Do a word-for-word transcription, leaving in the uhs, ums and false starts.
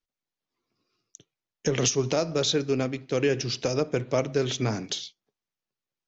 El resultat va ser d'una victòria ajustada per part dels nans.